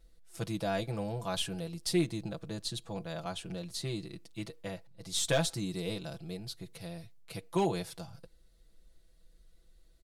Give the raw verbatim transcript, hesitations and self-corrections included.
fordi der er ikke nogen rationalitet i den, og på det her tidspunkt er rationalitet et, et af, af de største idealer, et menneske kan, kan gå efter.